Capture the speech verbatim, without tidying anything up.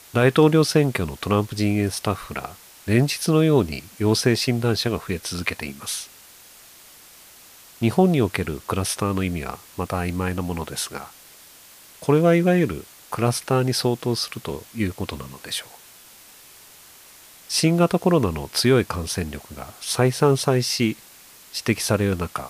大統領選挙のトランプ陣営スタッフら連日のように陽性診断者が増え続けています。日本におけるクラスターの意味はまた曖昧なものですが、これはいわゆるクラスターに相当するということなのでしょう。新型コロナの強い感染力が再三再四指摘される中、